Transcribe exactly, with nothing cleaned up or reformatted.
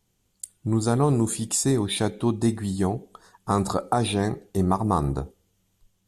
Nous allons nous fixer au château d'Aiguillon, entre Agen et Marmande.